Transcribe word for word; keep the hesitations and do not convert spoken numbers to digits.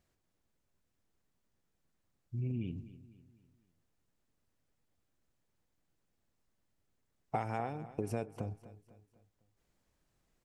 Mm. Ajá, exacto.